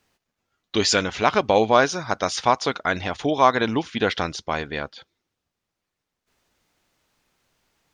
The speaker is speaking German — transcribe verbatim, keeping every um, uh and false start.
Durch seine flache Bauweise hat das Fahrzeug einen hervorragenden Luftwiderstandsbeiwert.